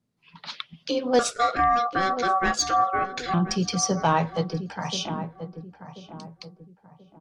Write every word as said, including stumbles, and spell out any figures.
It was the rest of the county to survive the depression.